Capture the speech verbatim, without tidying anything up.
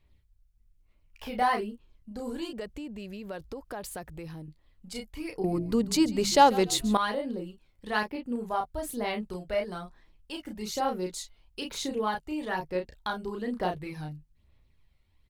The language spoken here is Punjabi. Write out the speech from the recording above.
ਖਿਡਾਰੀ ਦੂਹਰੀ ਗਤੀ ਦੀ ਵੀ ਵਰਤੋਂ ਕਰ ਸਕਦੇ ਹਨ, ਜਿੱਥੇ ਉਹ ਦੂਜੀ ਦਿਸ਼ਾ ਵਿੱਚ ਮਾਰਨ ਲਈ ਰੈਕੇਟ ਨੂੰ ਵਾਪਸ ਲੈਣ ਤੋਂ ਪਹਿਲਾਂ ਇੱਕ ਦਿਸ਼ਾ ਵਿੱਚ ਇੱਕ ਸ਼ੁਰੂਆਤੀ ਰੈਕੇਟ ਅੰਦੋਲਨ ਕਰਦੇ ਹਨ।